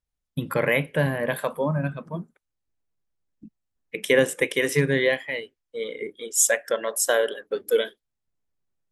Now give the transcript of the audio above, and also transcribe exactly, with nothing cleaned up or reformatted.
Incorrecta, era Japón, era Japón. Te quieres, te quieres ir de viaje y, y- y exacto, no sabes la cultura.